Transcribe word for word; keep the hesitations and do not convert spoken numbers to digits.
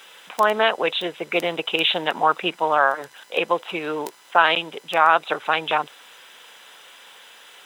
employment, which is a good indication that more people are able to find jobs or find jobs